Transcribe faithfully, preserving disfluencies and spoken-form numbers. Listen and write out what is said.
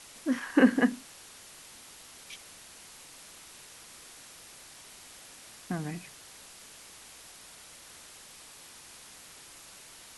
A ver.